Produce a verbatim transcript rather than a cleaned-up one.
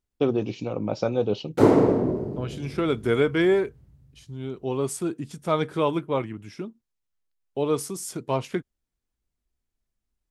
diye düşünüyorum ben. Sen ne diyorsun? Ama şimdi şöyle derebeye şimdi orası iki tane krallık var gibi düşün. Orası se- başka